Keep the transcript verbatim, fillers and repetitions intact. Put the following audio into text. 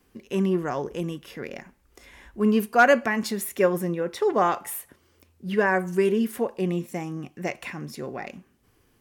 any role, any career. When you've got a bunch of skills in your toolbox, you are ready for anything that comes your way.